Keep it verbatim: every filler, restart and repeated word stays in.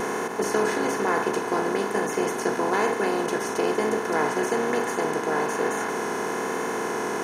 The socialist market economy consists of a wide range of state enterprises and mixed enterprises.